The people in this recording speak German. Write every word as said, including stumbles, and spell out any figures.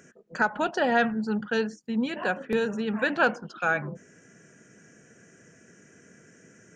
Kaputte Hemden sind prädestiniert dafür, sie im Winter zu tragen.